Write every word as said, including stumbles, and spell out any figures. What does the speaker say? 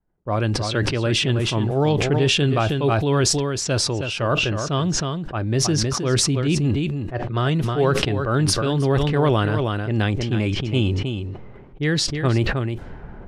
Brought into Brought circulation, into circulation from oral tradition by folklorist Cecil Sharp and sung, sung by Missus Clercy Deaton at Mine Fork in Burnsville, North Carolina in nineteen eighteen. Here's Tony.